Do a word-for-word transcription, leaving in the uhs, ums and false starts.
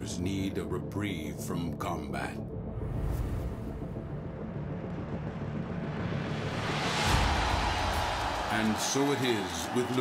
need a reprieve from combat. And so it is with